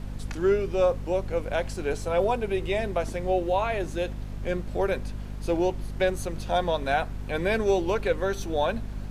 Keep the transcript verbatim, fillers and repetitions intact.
through the book of Exodus. And I wanted to begin by saying, well, why is it important? So we'll spend some time on that. And then we'll look at verse one.